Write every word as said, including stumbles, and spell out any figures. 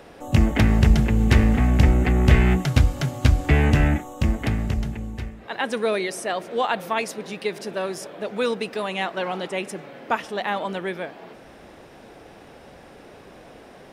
As a rower yourself, what advice would you give to those that will be going out there on the day to battle it out on the river?